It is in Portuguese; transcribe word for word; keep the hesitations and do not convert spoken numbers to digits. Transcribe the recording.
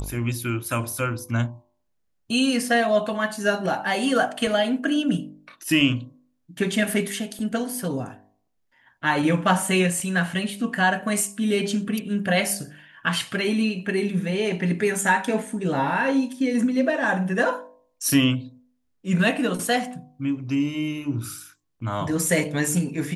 serviço self-service, né? Isso, é o automatizado lá. Aí, lá, porque lá imprime, Sim. que eu tinha feito o check-in pelo celular. Aí eu passei assim na frente do cara com esse bilhete impri- impresso. Acho pra ele, para ele ver, pra ele pensar que eu fui lá e que eles me liberaram, entendeu? Sim. E não é que deu certo? Meu Deus. Deu Não. certo, mas assim, eu